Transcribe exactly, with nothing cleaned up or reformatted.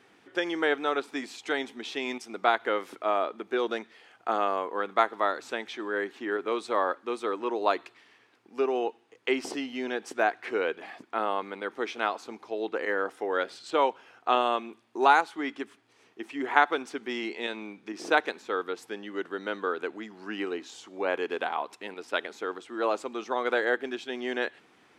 Thing you may have noticed these strange machines in the back of uh, the building uh, or in the back of our sanctuary here. Those are those are little like little A C units that could, um, and they're pushing out some cold air for us. So um, last week, if if you happen to be in the second service, then you would remember that we really sweated it out in the second service. We realized something was wrong with our air conditioning unit.